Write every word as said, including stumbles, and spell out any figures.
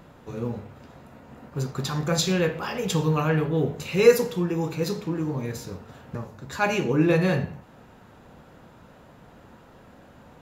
거예요. 그래서 그 잠깐 시간에 빨리 적응을 하려고 계속 돌리고 계속 돌리고 막 이랬어요. 그 칼이 원래는